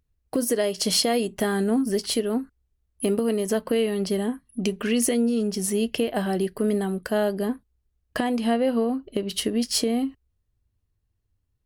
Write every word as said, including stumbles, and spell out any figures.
kuzirahikya shaaha itaano z'ekiro embeho neeza kweyongyera degrees enyingi ziike ahari ikumi na mukaaga kandi habeho ebicu bikye